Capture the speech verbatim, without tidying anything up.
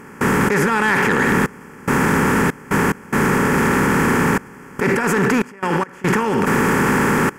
is not accurate. It doesn't detail what she told them.